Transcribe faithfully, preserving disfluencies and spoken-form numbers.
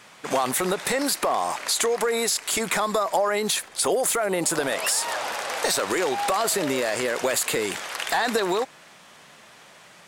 One from the Pimm's bar. Strawberries, cucumber, orange, it's all thrown into the mix. There's a real buzz in the air here at West Quay, and there will